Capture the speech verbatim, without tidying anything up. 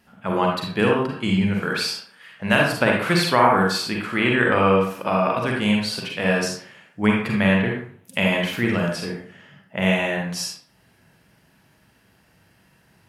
I want to build a universe. And that is by Chris Roberts, the creator of uh, other games such as Wing Commander and Freelancer. And